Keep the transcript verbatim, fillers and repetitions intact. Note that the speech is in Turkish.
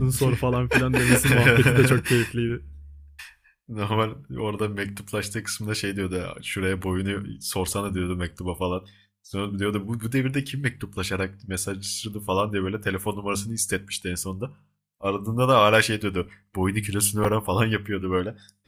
sor falan filan demesi muhabbeti de çok keyifliydi. Normal orada mektuplaştığı kısımda şey diyordu ya, şuraya boyunu sorsana diyordu mektuba falan. Sonra diyordu bu, bu devirde kim mektuplaşarak mesajlaşırdı falan diye böyle telefon numarasını istetmişti en sonunda. Aradığında da hala şey diyordu, boyunu kilosunu öğren falan yapıyordu böyle.